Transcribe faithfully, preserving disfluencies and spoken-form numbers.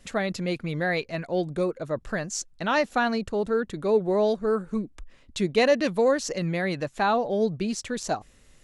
trying to make me marry an old goat of a prince, and I finally told her to go whirl her hoop, to get a divorce and marry the foul old beast herself.